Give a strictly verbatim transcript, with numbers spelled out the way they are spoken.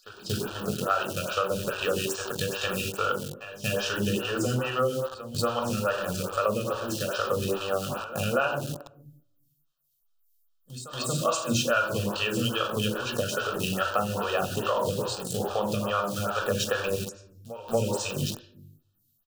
hogy állításra vette ki a részleteket Kemét első idei győzelméből, azonban a legnehezebb feladat a Puskás Akadémia ellen. Viszont azt is el tudom képzelni, hogy a Puskás Akadémia támadó játéka a valószínű pont, ami a keskemét valószínű.